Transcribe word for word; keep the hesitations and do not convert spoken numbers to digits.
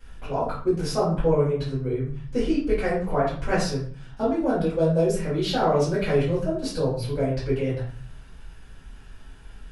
Clock, with the sun pouring into the room, the heat became quite oppressive, and we wondered when those heavy showers and occasional thunderstorms were going to begin.